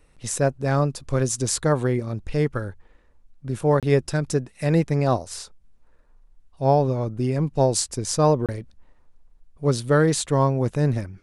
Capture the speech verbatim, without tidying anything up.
He sat down to put his discovery on paper before he attempted anything else, although the impulse to celebrate was very strong within him.